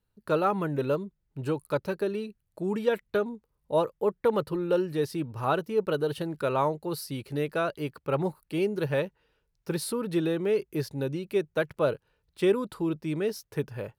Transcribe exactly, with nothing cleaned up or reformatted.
कलामंडलम, जो कथकली, कूडियाट्टम और ओट्टमथुल्लल जैसी भारतीय प्रदर्शन कलाओं को सीखने का एक प्रमुख केंद्र है, त्रिस्सूर जिले में इस नदी के तट पर चेरुथुरुती में स्थित है।